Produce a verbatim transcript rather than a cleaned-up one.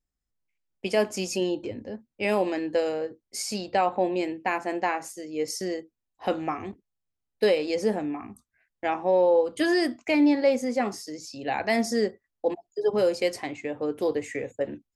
比较激进一点的，因为我们的系到后面大三大四也是很忙，对，也是很忙。然后就是概念类似像实习啦，但是我们就是会有一些产学合作的学分，